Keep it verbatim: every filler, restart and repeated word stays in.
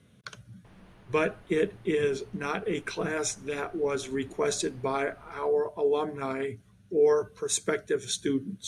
but it is not a class that was requested by our alumni or prospective students.